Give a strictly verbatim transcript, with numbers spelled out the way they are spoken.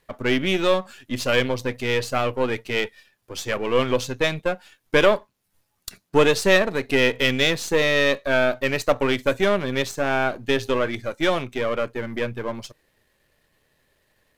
prohibido y sabemos de que es algo de que pues se abolió en los setenta, pero puede ser de que en, ese, uh, en esta polarización, en esa desdolarización que ahora también te vamos a